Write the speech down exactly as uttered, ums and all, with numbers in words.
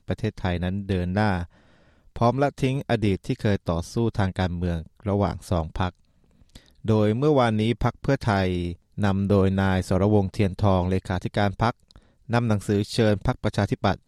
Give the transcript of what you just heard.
ประเทศไทยนั้นเดินหน้าพร้อมละทิ้งอดีตที่เคยต่อสู้ทางการเมืองระหว่างสองพรรคโดยเมื่อวานนี้พรรคเพื่อไทยนำโดยนายสรวงศ์เทียนทองเลขาธิการพรรคนำหนังสือเชิญพรรคประชาธิปัตย์